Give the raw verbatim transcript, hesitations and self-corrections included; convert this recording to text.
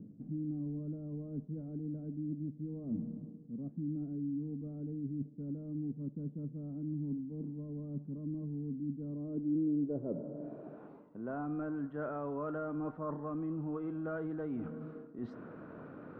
حين ولا واسع للعبيد سواه. رحم أيوب عليه السلام فكشف عنه الضر وأكرمه بجراد من ذهب لا ملجأ ولا مفر منه إلا إليه.